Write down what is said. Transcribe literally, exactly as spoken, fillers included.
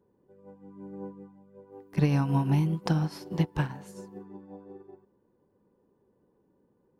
Creo momentos de paz.